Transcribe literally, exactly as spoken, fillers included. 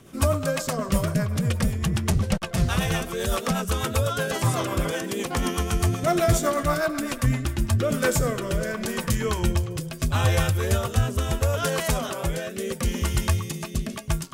ló lè sọ̀rọ̀ ẹni bí. àyàfihàn lásán ló lè sọ̀rọ̀ ẹni bí. ló lè sọ̀rọ̀ ẹni bí. ló lè sọ̀rọ̀ ẹni bí o. àyàfihàn lásán ló lè sọ̀rọ̀ ẹni bí.